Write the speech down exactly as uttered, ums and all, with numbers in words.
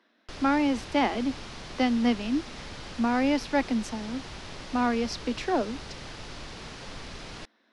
Marius dead, then living, Marius reconciled, Marius betrothed.